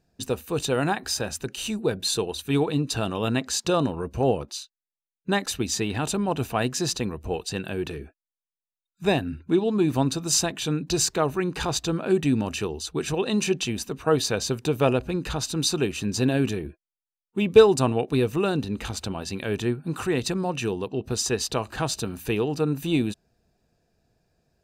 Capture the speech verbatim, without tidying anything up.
the footer and access the QWeb source for your internal and external reports. Next, we see how to modify existing reports in Odoo. Then, we will move on to the section Discovering Custom Odoo Modules, which will introduce the process of developing custom solutions in Odoo. We build on what we have learned in customizing Odoo and create a module that will persist our custom field and views